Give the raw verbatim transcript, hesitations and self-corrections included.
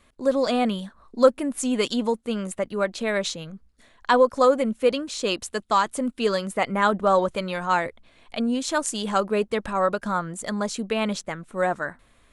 Little Annie, look and see the evil things that you are cherishing. I will clothe in fitting shapes the thoughts and feelings that now dwell within your heart, and you shall see how great their power becomes unless you banish them forever.